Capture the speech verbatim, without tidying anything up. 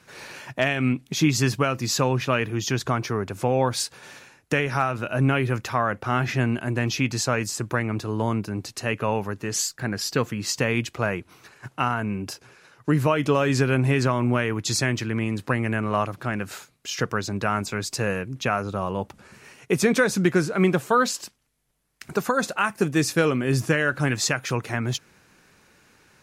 Um, she's this wealthy socialite who's just gone through a divorce. They have a night of torrid passion, and then she decides to bring him to London to take over this kind of stuffy stage play and revitalise it in his own way, which essentially means bringing in a lot of kind of strippers and dancers to jazz it all up. It's interesting because, I mean, the first the first act of this film is their kind of sexual chemistry.